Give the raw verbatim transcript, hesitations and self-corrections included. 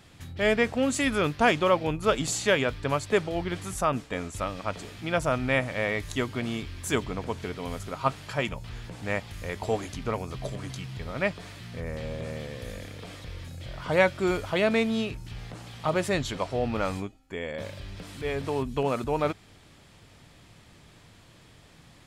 えー、で今シーズン対ドラゴンズはいち試合やってまして防御率 さんてんさんはち、 皆さんね、えー、記憶に強く残ってると思いますけどはちかいの、ねえー、攻撃ドラゴンズの攻撃っていうのはね、えー、早く早めに阿部選手がホームラン打ってでどう、どうなるどうなる